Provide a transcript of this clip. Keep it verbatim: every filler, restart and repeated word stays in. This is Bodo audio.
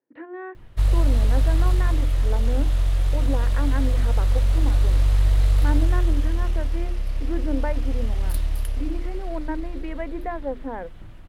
नोंथाङा स्ट'र मेनेजारनाव नालिस खालामो अब्ला आं आंनि हाबाखौ खोमागोन मानोना नोंथाङा सासे गोजोन बायगिरि नङा। बेनिखायनो अन्नानै बेबायदि दाजा सार।